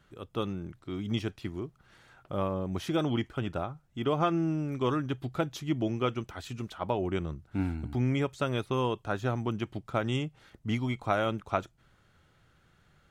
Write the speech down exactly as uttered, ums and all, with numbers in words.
어떤 그 이니셔티브, 어, 뭐 시간은 우리 편이다. 이러한 거를 이제 북한 측이 뭔가 좀 다시 좀 잡아오려는 음. 북미 협상에서 다시 한번 이제 북한이 미국이 과연 과